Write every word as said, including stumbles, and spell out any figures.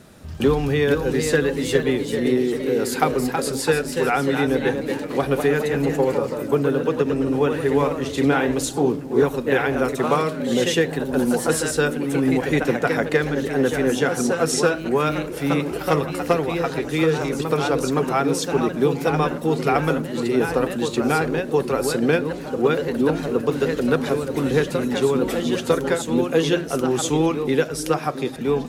اليوم هي رسالة إيجابية لأصحاب المؤسسات والعاملين به، وإحنا في هذه المفاوضات قلنا لابد من منوال حوار اجتماعي مسؤول ويأخذ بعين الاعتبار مشاكل المؤسسة في المحيط نتاعها كامل، لأن في نجاح المؤسسة وفي خلق ثروة حقيقية هي ترجع بالمنفعة للناس الكل. اليوم ثم قوة العمل اللي هي الطرف الاجتماعي، قوة رأس المال، واليوم لابد أن نبحث كل هذه الجوانب المشتركة من أجل الوصول إلى إصلاح حقيقي. اليوم